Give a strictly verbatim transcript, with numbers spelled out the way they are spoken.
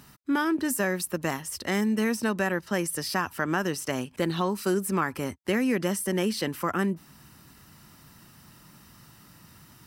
Mom deserves the best, and there's no better place to shop for Mother's Day than Whole Foods Market. They're your destination for un-